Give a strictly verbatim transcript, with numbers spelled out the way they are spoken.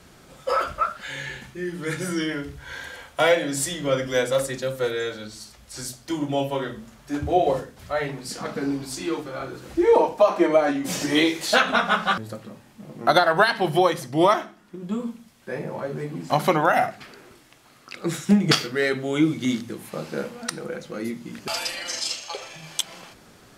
You I didn't even see you by the glass. I said your fat ass just, just threw the motherfucking board. I ain't even. I couldn't even see your fat ass. You a fucking lie, you bitch. Stop though. I got a rapper voice, boy. You do? Damn, why you make me? I'm finna rap. You got the Red Bull. You geek the fuck up. I know that's why you geek.